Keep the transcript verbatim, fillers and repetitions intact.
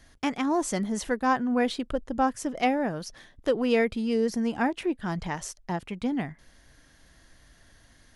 And Allison has forgotten where she put the box of arrows that we are to use in the archery contest after dinner.